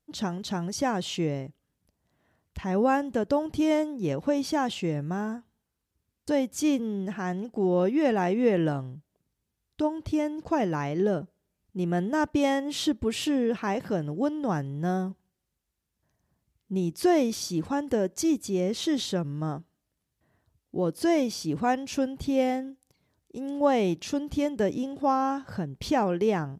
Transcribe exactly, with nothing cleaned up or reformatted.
常常下雪。台湾的冬天也会下雪吗？最近韩国越来越冷，冬天快来了，你们那边是不是还很温暖呢？你最喜欢的季节是什么？我最喜欢春天，因为春天的樱花很漂亮。